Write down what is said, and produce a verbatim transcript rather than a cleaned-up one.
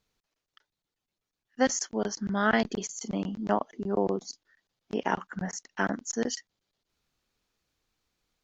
"This was my destiny, not yours," the alchemist answered.